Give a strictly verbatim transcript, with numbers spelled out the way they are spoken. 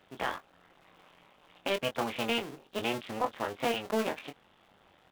다 엘비통신은 이는 중국 전체 인구 육십